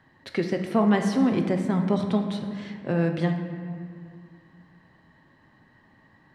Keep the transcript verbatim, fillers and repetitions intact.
que cette formation est assez importante, euh, bien